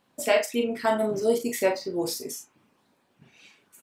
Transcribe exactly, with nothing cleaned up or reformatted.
selbst lieben kann, wenn man so richtig selbstbewusst ist.